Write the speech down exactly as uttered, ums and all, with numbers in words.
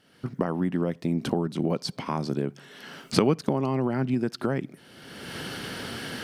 by redirecting towards what's positive. So what's going on around you that's great?